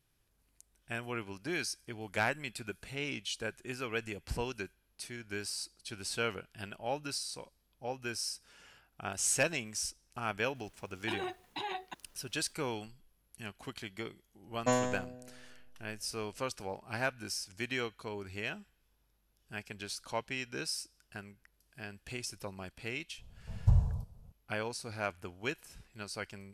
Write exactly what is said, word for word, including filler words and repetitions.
And what it will do is it will guide me to the page that is already uploaded to this to the server, and all this all this uh, settings are available for the video. So just go, you know, quickly go run through them. Right. So first of all, I have this video code here. I can just copy this and and paste it on my page. I also have the width, you know, so I can